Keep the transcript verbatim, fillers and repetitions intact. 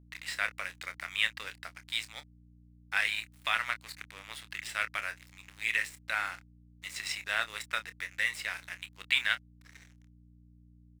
utilizar para el tratamiento del tabaquismo. Hay fármacos que podemos utilizar para disminuir esta necesidad o esta dependencia a la nicotina.